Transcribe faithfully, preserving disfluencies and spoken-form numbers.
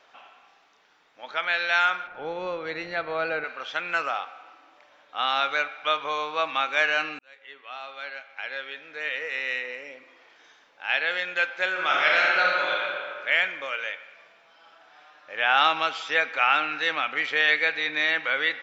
മുഖമെല്ലാം പൂവ് വിരിഞ്ഞ പോലെ ഒരു പ്രസന്നത. ആവിർബഭൂവ മകരന്ദ ഇവാവര അരവിന്ദേ, അരവിന്ദത്തിൽ മകരന്ദം പോലെ, തേൻ പോലെ. രാമസ്യ കാന്തിം അഭിഷേക ദിനേ ഭവിത്